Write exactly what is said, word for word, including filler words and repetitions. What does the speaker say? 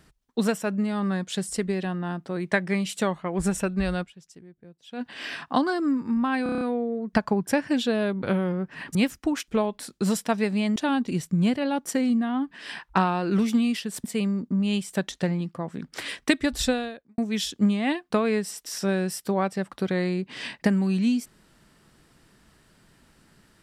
uzasadnione przez ciebie, Renato, i ta gęściocha uzasadniona przez ciebie, Piotrze, one mają taką cechę, że nie wpuszcz plot, zostawia wieńczat, jest nierelacyjna, a luźniejszy więcej miejsca czytelnikowi. Ty, Piotrze, mówisz nie, to jest sytuacja, w której ten mój list